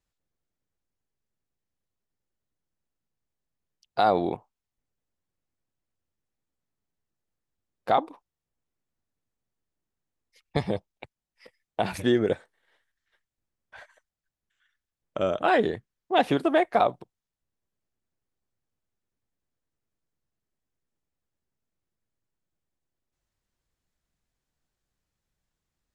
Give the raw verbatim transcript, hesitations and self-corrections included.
Ah, o cabo? A fibra. Ah, aí. Mas a fibra também é cabo.